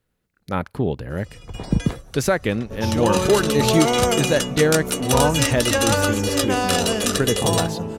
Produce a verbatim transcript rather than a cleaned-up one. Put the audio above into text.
Not cool, Derek. The second, and more important issue, is that Derek wrong-headedly seems to ignore a critical lesson.